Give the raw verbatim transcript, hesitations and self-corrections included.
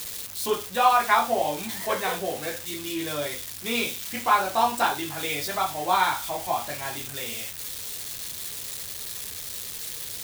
สุดยอดครับผมคนอย่างผมเนี่ยยินดีเลยนี่พี่ปาจะต้องจัดริมทะเลใช่ป่ะเพราะว่าเขาขอแต่งงานริมทะเล